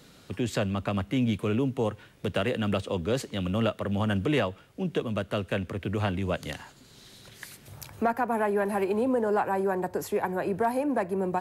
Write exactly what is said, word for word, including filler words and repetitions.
Putusan Mahkamah Tinggi Kuala Lumpur bertarikh enam belas Ogos yang menolak permohonan beliau untuk membatalkan pertuduhan liwatnya. Mahkamah Rayuan hari ini menolak rayuan Datuk Seri Anwar Ibrahim bagi membatalkan